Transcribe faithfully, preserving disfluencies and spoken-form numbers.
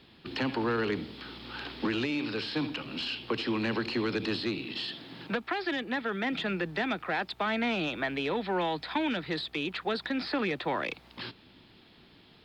Temporarily relieve the symptoms, but you will never cure the disease. The president never mentioned the Democrats by name, and the overall tone of his speech was conciliatory.